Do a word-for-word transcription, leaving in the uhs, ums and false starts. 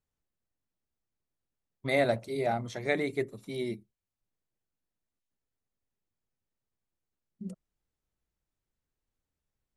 مالك ايه يا عم؟ شغال ايه كده؟ في ايه؟